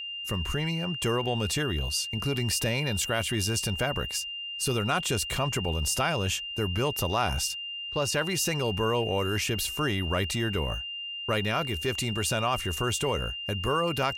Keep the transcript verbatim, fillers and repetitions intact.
From premium, durable materials, including stain and scratch-resistant fabrics. So they're not just comfortable and stylish, they're built to last. Plus, every single Burrow order ships free right to your door. Right now, get fifteen percent off your first order at burrow dot